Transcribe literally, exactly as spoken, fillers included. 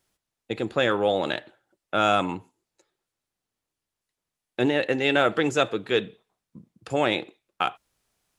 it can play a role in it. Um, and, it, and, you know, it brings up a good point.